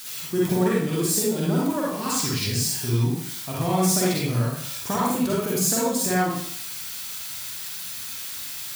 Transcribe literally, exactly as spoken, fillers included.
reported noticing a number of ostriches who, upon sighting her, promptly dug themselves down